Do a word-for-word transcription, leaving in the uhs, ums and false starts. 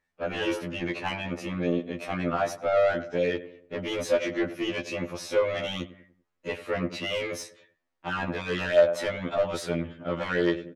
but they used to be the Canyon team, the, the Canyon Iceberg. They, they've been such a good feeder team for so many different teams. And uh, yeah, Tim Elverson, a very